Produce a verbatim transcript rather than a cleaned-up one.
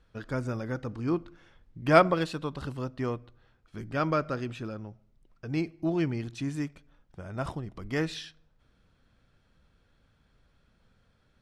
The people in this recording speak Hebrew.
מרכז הנהגת הבריאות, גם ברשתות החברתיות וגם באתרים שלנו. אני אורי מאיר צ'יזיק, ואנחנו ניפגש